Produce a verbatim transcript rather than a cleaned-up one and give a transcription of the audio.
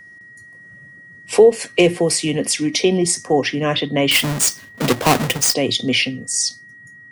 Fourth Air Force units routinely support United Nations and Department of State missions.